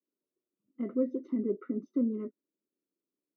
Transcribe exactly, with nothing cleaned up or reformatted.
Edwards attended Princeton University.